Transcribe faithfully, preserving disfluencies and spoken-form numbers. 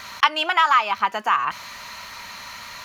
อันนี้มันอะไรอะคะจ๊ะจ๋า